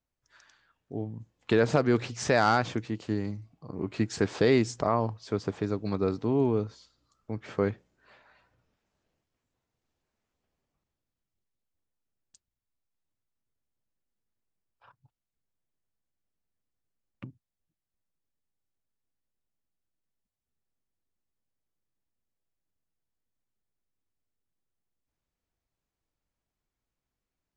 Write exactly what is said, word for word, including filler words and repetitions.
O- Queria saber o que que você acha, o que que, o que que você fez, tal, se você fez alguma das duas, como que foi?